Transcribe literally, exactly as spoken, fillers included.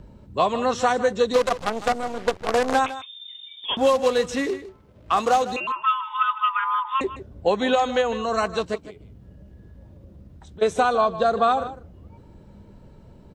governor সাহেবের যদি ওটা ফাংশনের মধ্যে পড়েন না, তবুও বলেছি আমরাও অবিলম্বে অন্য রাজ্য থেকে স্পেশাল অবজারভার